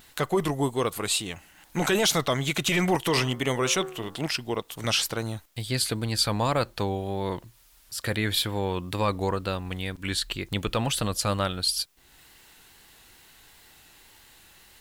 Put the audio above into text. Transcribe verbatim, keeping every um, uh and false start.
Какой другой город в России? Ну, конечно, там Екатеринбург тоже не берем в расчет, это лучший город в нашей стране. Если бы не Самара, то, скорее всего, два города мне близки. Не потому что национальность.